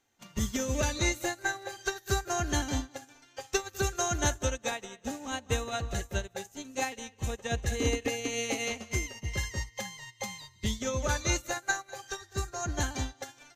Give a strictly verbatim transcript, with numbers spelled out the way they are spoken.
दियो वाली सनम तू सुनो ना तू सुनो ना तोर गाड़ी धुआं देवत है सर्विसिंग गाड़ी खोजत है रे दियो वाली सनम तू सुनो ना